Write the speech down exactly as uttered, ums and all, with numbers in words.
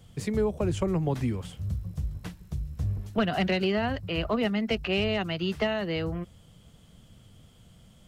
Decime vos cuáles son los motivos. Bueno, en realidad, eh, obviamente que amerita de un